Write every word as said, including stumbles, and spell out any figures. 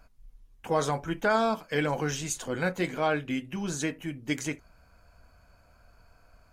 Trois ans plus tard, elle enregistre l'intégrale des douze études d'exécution